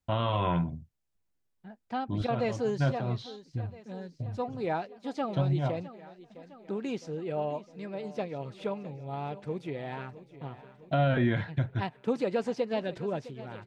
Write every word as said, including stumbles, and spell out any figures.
哦，呃它比较类卢塞哦，似像那叫是呃中亚，就像我们中亚。以前读历史有，你有没有印象有匈奴啊、突厥啊啊？呃，也哎哎，突厥就是现在的土耳其嘛，